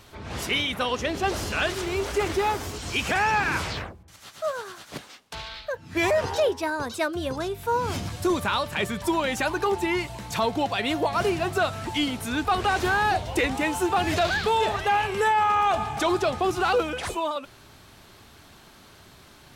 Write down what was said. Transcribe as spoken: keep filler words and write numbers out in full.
气走全身，神灵剑剑，一看。这招叫灭微风。吐槽才是最强的攻击，超过百名华丽忍者一直放大拳，天天释放你的负能量。炯炯风势拉回，说好了。